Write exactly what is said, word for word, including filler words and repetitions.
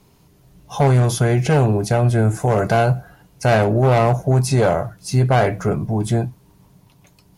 后又随镇武将军傅尔丹在乌兰呼济尔击败准部军。